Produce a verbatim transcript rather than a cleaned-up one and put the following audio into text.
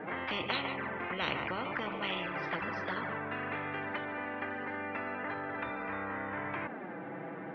kẻ ác lại có cơ may sống sót.